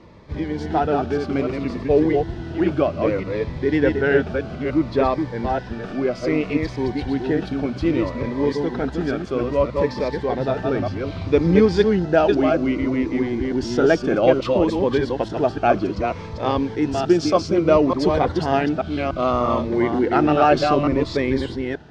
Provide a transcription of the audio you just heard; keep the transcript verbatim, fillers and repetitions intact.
even started with this ministry before we we got there, okay. They did a very good job, and we are seeing its fruits. We can continue, and we'll still continue until God takes us to another place. The music that we we, we, we, we selected or chose for this particular project, um, it's been something that we took our time. Um, we, we analyzed so many things.